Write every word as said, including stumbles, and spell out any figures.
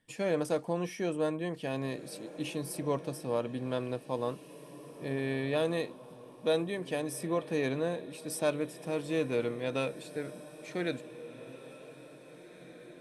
Şöyle mesela konuşuyoruz, ben diyorum ki hani işin sigortası var bilmem ne falan. Ee, yani ben diyorum ki hani sigorta yerine işte serveti tercih ederim ya da işte şöyle